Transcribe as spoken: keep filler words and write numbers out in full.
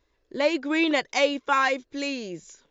Lay green at A five, please.